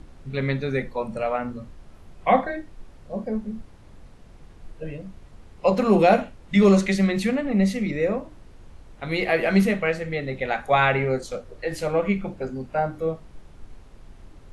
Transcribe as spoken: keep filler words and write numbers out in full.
Simplemente es de contrabando. Ok, ok, ok. Está bien. Otro lugar, digo, los que se mencionan en ese video, a mí, a, a mí se me parecen bien, de que el acuario, el, zo- el zoológico, pues no tanto.